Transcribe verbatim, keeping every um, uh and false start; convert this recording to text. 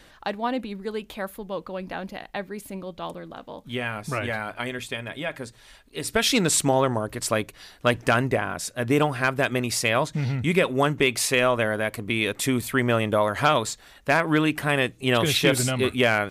I'd want to be really careful about going down to every single dollar level. Yes, right. yeah, I understand that. Yeah, because especially in the smaller markets like like Dundas, uh, they don't have that many sales. Mm-hmm. You get one big sale there that could be a two, three million dollar house. That really kind of you know shifts. It, yeah,